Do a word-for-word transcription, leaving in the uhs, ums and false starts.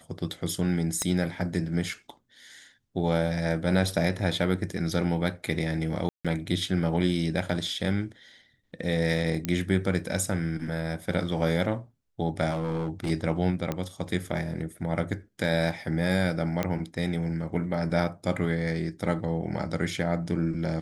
خطوط حصول من سينا لحد دمشق، وبنى ساعتها شبكة إنذار مبكر يعني. وأول ما الجيش المغولي دخل الشام، آه، جيش بيبر اتقسم آه، فرق صغيرة، وبقوا بيضربوهم ضربات خطيفة يعني. في معركة آه، حماة دمرهم تاني، والمغول بعدها اضطروا يتراجعوا وما قدروش يعدوا